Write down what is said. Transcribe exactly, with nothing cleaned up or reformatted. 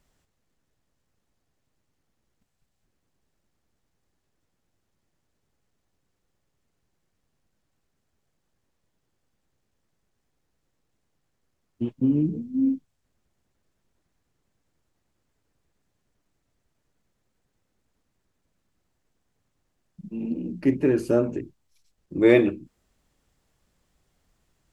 Ujú. Mm, qué interesante. Bueno,